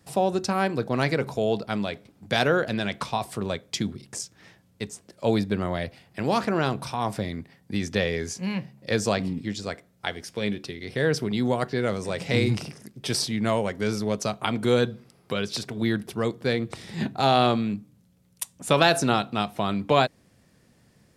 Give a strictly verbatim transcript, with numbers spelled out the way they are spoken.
all the time. Like when I get a cold, I'm like better, and then I cough for like two weeks. It's always been my way. And walking around coughing these days mm. is like, mm. you're just like, I've explained it to you. Harris, when you walked in, I was like, hey, just so you know, like this is what's up. I'm good, but it's just a weird throat thing. Um, so that's not not fun. But